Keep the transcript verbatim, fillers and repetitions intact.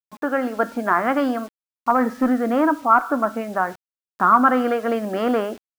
மொட்டுகள் இவற்றின் அழகையும் அவள் சிறிது நேரம் பார்த்து மகிழ்ந்தாள். தாமரை இலைகளின் மேலே